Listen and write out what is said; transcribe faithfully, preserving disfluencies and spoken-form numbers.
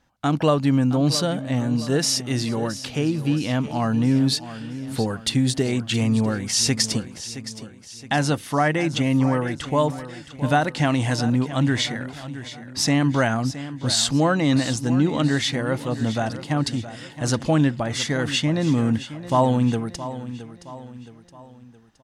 I'm Claudio Mendonça, and this is your K V M R News for Tuesday, January sixteenth. As of Friday, January twelfth, Nevada County has a new undersheriff. Sam Brown was sworn in as the new undersheriff of Nevada County, as appointed by Sheriff Shannon Moon following the retirement.